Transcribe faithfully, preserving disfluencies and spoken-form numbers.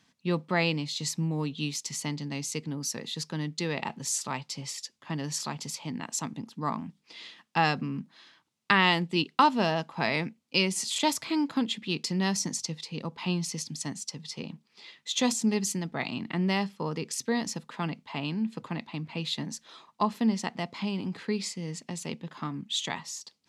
your brain is just more used to sending those signals. So it's just going to do it at the slightest, kind of the slightest hint that something's wrong. Um, and the other quote is, stress can contribute to nerve sensitivity or pain system sensitivity. Stress lives in the brain, and therefore the experience of chronic pain for chronic pain patients often is that their pain increases as they become stressed.